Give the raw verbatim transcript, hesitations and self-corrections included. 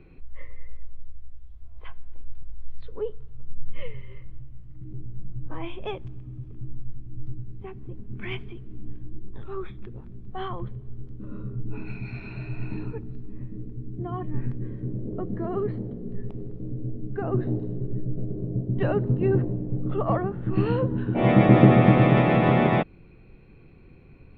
Something sweet. My head. Something pressing close to my mouth. It's not a, a ghost. Ghosts don't give chloroform.